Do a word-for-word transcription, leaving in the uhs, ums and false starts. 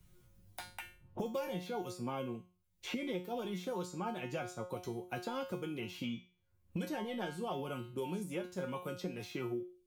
Hubbaran Shehu Usmanu shi ne kabarin Shehu Usmanu a jihar Sokoto, a can aka binne shi. Mutane na zuwa wurin domin ziyartar makwancin na Shehu.